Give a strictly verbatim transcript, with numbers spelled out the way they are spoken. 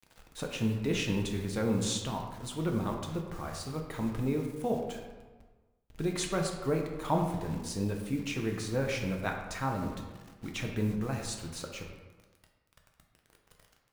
Such an addition to his own stock as would amount to the price of a company of foot, but expressed great confidence in the future exertion of that talent which had been blessed with such a